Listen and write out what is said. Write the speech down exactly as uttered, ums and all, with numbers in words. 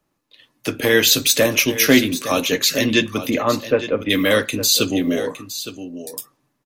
The pair's substantial trading projects ended with the onset of the American Civil War.